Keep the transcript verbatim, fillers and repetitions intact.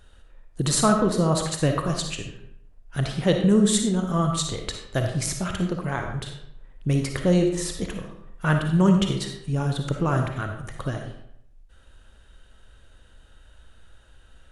The disciples asked their question, and he had no sooner answered it than he spat on the ground, made clay of the spittle, and anointed the eyes of the blind man with the clay.